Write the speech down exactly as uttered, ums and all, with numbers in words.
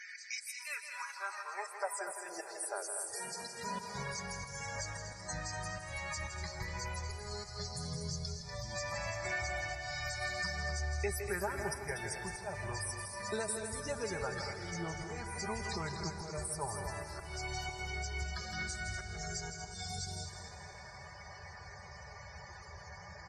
Esta sencilla quizás. Esperamos que al escucharnos, la semilla del Evangelio dé fruto en tu corazón.